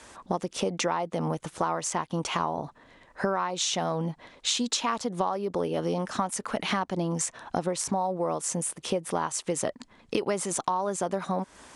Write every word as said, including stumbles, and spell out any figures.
while the kid dried them with the flour-sacking towel. Her eyes shone. She chatted volubly of the inconsequent happenings of her small world since the kid's last visit. It was as all his other home.